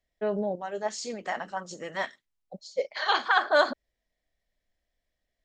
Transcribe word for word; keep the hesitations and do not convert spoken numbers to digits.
それもう丸出しみたいな感じでね、おし